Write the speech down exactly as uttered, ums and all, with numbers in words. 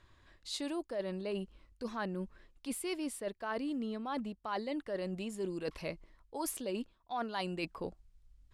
ਸ਼ੁਰੂ ਕਰਨ ਲਈ, ਤੁਹਾਨੂੰ ਕਿਸੇ ਵੀ ਸਰਕਾਰੀ ਨਿਯਮਾਂ ਦੀ ਪਾਲਣਾ ਕਰਨ ਦੀ ਜ਼ਰੂਰਤ ਹੈ, ਉਸ ਲਈ ਔਨਲਾਈਨ ਦੇਖੋ।